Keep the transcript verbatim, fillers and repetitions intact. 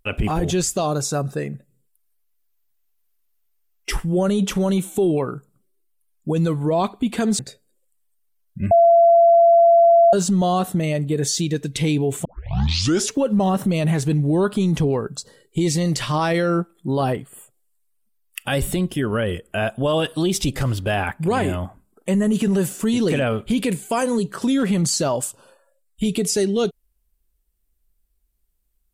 of people. I just thought of something. twenty twenty-four, when The Rock becomes... Mm-hmm. Does Mothman get a seat at the table? This is what Mothman has been working towards his entire life. I think you're right. Uh, well, at least he comes back. Right. You know? And then he can live freely. He could, have, he could finally clear himself. He could say, look,